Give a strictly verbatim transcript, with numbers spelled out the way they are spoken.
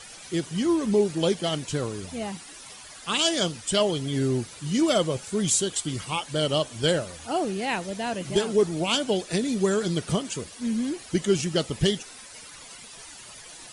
If you remove Lake Ontario, yeah. I am telling you, you have a three sixty hotbed up there. Oh, yeah, without a doubt. That would rival anywhere in the country. Mm-hmm. Because you've got the Patriots.